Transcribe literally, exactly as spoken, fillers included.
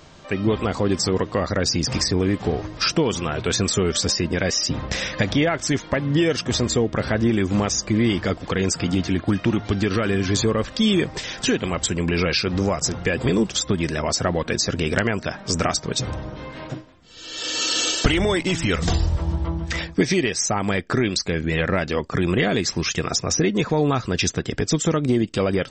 Год находится в руках российских силовиков. Что знают о Сенцове в соседней России? Какие акции в поддержку Сенцова проходили в Москве и как украинские деятели культуры поддержали режиссера в Киеве? Все это мы обсудим в ближайшие двадцать пять минут. В студии для вас работает Сергей Громенко. Здравствуйте. Прямой эфир. В эфире самое крымское в мире радио Крым Реалии. Слушайте нас на средних волнах на частоте пятьсот сорок девять килогерц